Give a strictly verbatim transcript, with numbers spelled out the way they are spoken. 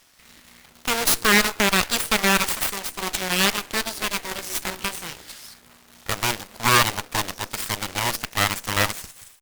Temos quórum para encerrar a sessão extraordinária. Todos os vereadores estão presentes. Havendo quórum, o público que se ligou declara instalar a sessão.